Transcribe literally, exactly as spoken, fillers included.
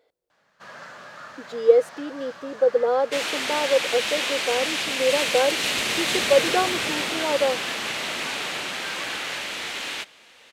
GST नीति बदलाऽ दे संभावत असर दे बारे च मेरा डर किश बधदा मसूस होआ दा ऐ।